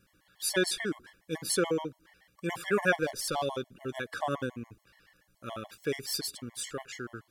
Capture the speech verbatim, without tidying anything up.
says who. And so, you know, if we don't have that solid or that common uh, faith system structure